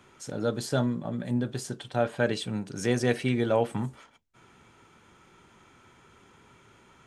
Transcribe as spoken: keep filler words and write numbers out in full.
Also bist du am, am Ende bist du total fertig und sehr, sehr viel gelaufen.